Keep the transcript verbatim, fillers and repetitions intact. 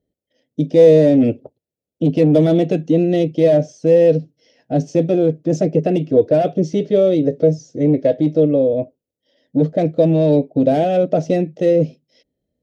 y que, y que normalmente tiene que hacer, ah, siempre piensan que están equivocados al principio y después en el capítulo buscan cómo curar al paciente